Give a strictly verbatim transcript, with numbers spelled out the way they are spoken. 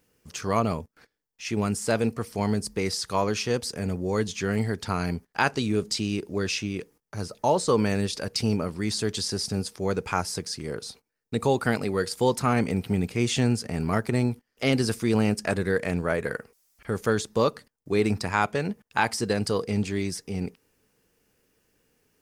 of Toronto. She won seven performance-based scholarships and awards during her time at the U of T, where she has also managed a team of research assistants for the past six years. Nicole currently works full-time in communications and marketing and is a freelance editor and writer. Her first book, Waiting to Happen, Accidental Injuries in